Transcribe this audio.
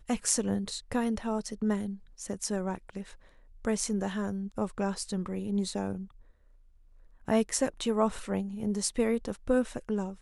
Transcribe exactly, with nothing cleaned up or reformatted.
"Excellent, kind-hearted men," said Sir Ratcliffe, pressing the hand of Glastonbury in his own. "I accept your offering in the spirit of perfect love,